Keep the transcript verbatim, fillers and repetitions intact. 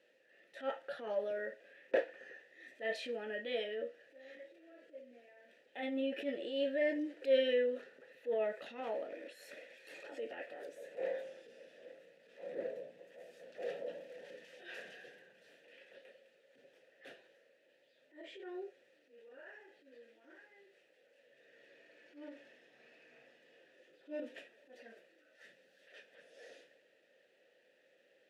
top collar that you want to do. And you can even do four collars. I'll be back, guys. Actually, no. Come on. Let's go.